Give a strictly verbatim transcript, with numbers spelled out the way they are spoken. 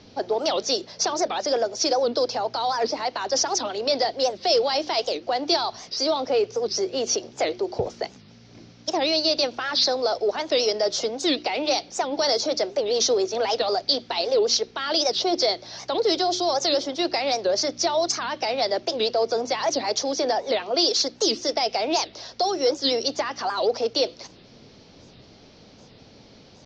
很多妙计，像是把这个冷气的温度调高啊，而且还把这商场里面的免费 WiFi 给关掉，希望可以阻止疫情再度扩散。怡桃苑夜店发生了武汉肺炎的群聚感染，相关的确诊病例数已经来到了一百六十八例的确诊。董局就说，这个群聚感染的是交叉感染的病例都增加，而且还出现了两例是第四代感染，都源自于一家卡拉 OK 店。